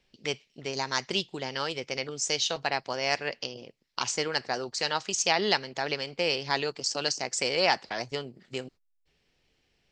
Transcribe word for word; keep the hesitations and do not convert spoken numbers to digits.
de, de la matrícula, ¿no? Y de tener un sello para poder eh, hacer una traducción oficial, lamentablemente es algo que solo se accede a través de un, de un